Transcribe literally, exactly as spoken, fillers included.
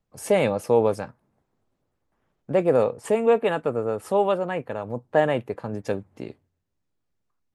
せんえんは相場じゃん。だけど、せんごひゃくえんになったら相場じゃないからもったいないって感じちゃうっていう。